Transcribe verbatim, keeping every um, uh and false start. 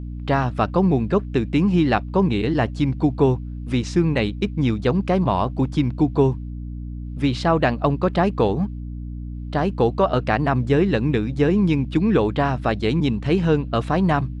ra và có nguồn gốc từ tiếng Hy Lạp có nghĩa là chim cu cô, vì xương này ít nhiều giống cái mỏ của chim cu cô. Vì sao đàn ông có trái cổ? Trái cổ có ở cả nam giới lẫn nữ giới nhưng chúng lộ ra và dễ nhìn thấy hơn ở phái nam.